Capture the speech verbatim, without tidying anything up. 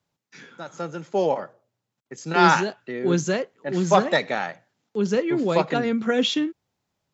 It's not Sons in four. It's not, was that, dude. Was that? And was fuck that, that guy. Was that your Who white fucking... guy impression?